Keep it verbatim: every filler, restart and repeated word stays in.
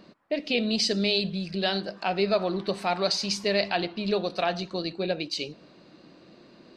Perché miss May Bigland aveva voluto farlo assistere all'epilogo tragico di quella vicenda?